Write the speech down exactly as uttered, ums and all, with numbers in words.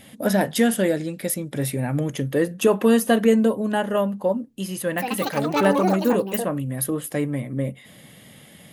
O sea, yo soy alguien que se impresiona mucho, entonces yo puedo estar viendo una rom-com y si suena que se cae un plato muy duro, eso a mí me asusta y me, me,